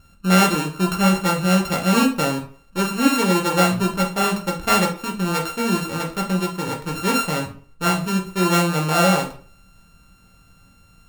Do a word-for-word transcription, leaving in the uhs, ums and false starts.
Maddie, who turns her hand to anything, is usually the one who performs the part of keeping the shoes in a perpendicular position while he's doing the mold.